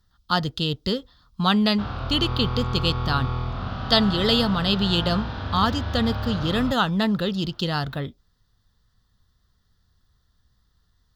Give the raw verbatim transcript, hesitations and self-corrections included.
அது கேட்டு மன்னன் திடுக்கிட்டுத் திகைத்தான். தன் இளைய மனைவியிடம் ஆதித்தனுக்கு இரண்டு அண்ணன்கள் இருக்கிறார்கள்.